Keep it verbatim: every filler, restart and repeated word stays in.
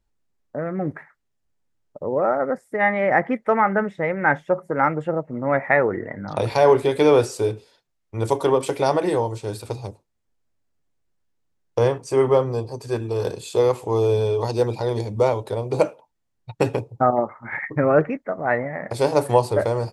آه، ممكن. هو بس يعني اكيد طبعا ده مش هيمنع الشخص اللي عنده شغف ان هو يحاول، لان هو هيحاول كده كده، بس نفكر بقى بشكل عملي، هو مش هيستفاد حاجة. فاهم؟ سيبك بقى من حتة ال- الشغف وواحد يعمل حاجة اللي بيحبها والكلام ده. اه. هو اكيد طبعا يعني. عشان احنا في مصر، فاهم؟